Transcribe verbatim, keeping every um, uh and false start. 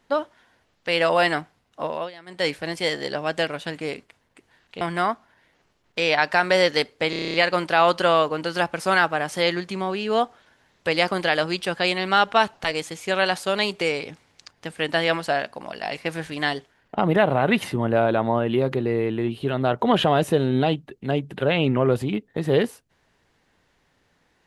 pero bueno, o- obviamente a diferencia de, de los Battle Royale que, que, que no, eh, acá en vez de, de pelear contra otro, contra otras personas para ser el último vivo, peleas contra los bichos que hay en el mapa hasta que se cierra la zona y te, te enfrentas, digamos, a como la- al jefe final. Ah, mirá, rarísimo la, la modalidad que le, le dijeron dar. ¿Cómo se llama? ¿Es el Night, Night Rain o algo así? ¿Ese es?